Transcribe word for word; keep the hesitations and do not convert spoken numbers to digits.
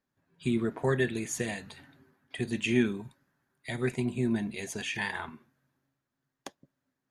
He reportedly said, "To the Jew, everything human is a sham".